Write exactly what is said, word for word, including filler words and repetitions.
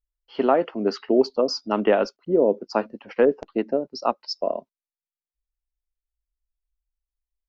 Die Leitung des Klosters nahm der als Prior bezeichnete Stellvertreter des Abtes wahr.